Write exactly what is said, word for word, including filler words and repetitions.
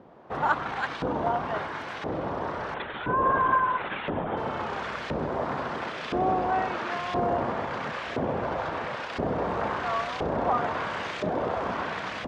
I love it. Oh my God. So fun.